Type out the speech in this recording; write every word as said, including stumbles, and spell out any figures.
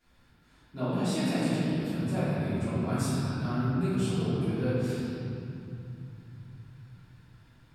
那我想现在其实也存在的一种关系吧。当然那个时候我觉得